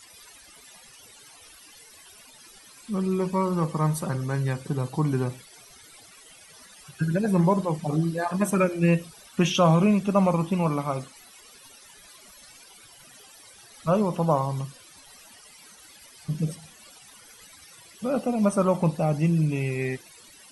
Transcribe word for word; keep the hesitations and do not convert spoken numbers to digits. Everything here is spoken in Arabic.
اللي بره فرنسا المانيا كده كل ده. لازم برضه الحريق يعني مثلا في الشهرين كده مرتين ولا حاجه. ايوه طبعا. بس بقى ترى مثلا لو كنت قاعدين